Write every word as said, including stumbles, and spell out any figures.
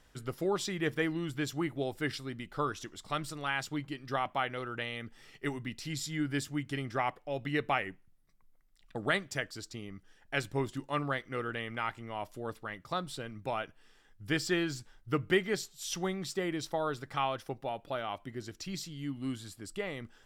The four seed, if they lose this week, will officially be cursed. It was Clemson last week getting dropped by Notre Dame. It would be T C U this week getting dropped, albeit by a ranked Texas team, as opposed to unranked Notre Dame knocking off fourth-ranked Clemson. But this is the biggest swing state as far as the college football playoff, because if T C U loses this game,